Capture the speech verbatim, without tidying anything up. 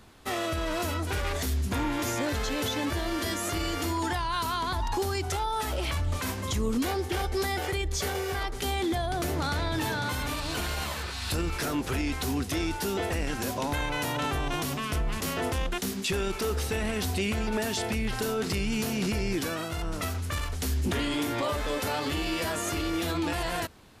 Buzër qeshen tënde si dhurat kujtoj, gjurmën plot me dritë që na ke lëna. Të kam pritur ditë edhe orë, që të kthesh ti me shpirt të lira. Ndrin portokallia si një me